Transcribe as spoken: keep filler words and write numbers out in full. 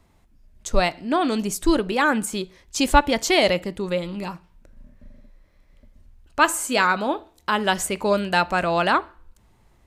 Cioè, no, non disturbi, anzi, ci fa piacere che tu venga. Passiamo alla seconda parola,